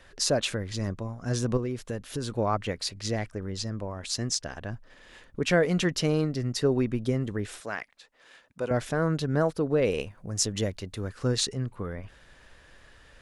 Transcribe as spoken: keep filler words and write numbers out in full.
such, for example, as the belief that physical objects exactly resemble our sense data, which are entertained until we begin to reflect, but are found to melt away when subjected to a close inquiry.